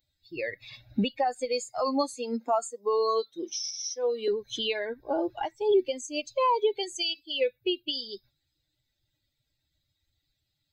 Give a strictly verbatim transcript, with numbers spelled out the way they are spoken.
here, because it is almost impossible to show you here. Well, I think you can see it. Yeah, you can see it here. P P.